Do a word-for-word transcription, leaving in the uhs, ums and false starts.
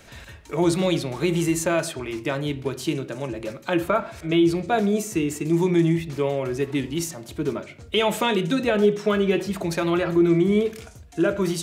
Heureusement, ils ont révisé ça sur les derniers boîtiers, notamment de la gamme Alpha, mais ils n'ont pas mis ces, ces nouveaux menus dans le Z D E dix, c'est un petit peu dommage. Et enfin, les deux derniers points négatifs concernant l'ergonomie, la position